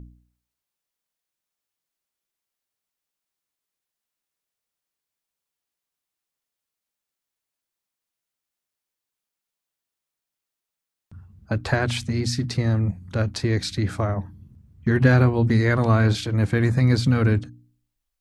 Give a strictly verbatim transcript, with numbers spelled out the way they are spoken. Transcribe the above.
Attach the E C T M dot T X T file. Your data will be analyzed, and if anything is noted,